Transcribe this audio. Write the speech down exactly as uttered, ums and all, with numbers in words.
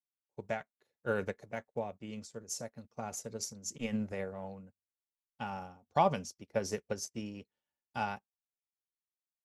Quebec or the Quebecois being sort of second-class citizens in their own uh, province, because it was the uh,